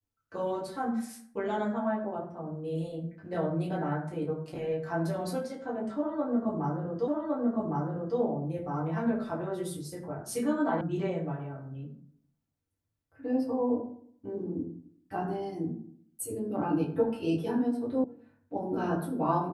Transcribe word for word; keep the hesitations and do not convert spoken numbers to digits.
너 참 곤란한 상황일 것 같아, 언니. 근데 언니가 나한테 이렇게 감정을 솔직하게 털어놓는 것만으로도, 털어놓는 것만으로도 언니의 마음이 한결 가벼워질 수 있을 거야. 지금은 아니, 미래의 말이야, 언니. 그래서, 음, 나는 지금 너랑 이렇게 얘기하면서도 뭔가 좀 마음이